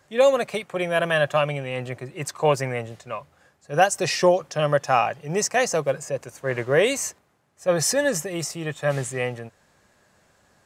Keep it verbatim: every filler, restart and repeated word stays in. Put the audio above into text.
You don't want to keep putting that amount of timing in the engine because it's causing the engine to knock. So that's the short-term retard. In this case, I've got it set to three degrees. So as soon as the E C U determines the engine,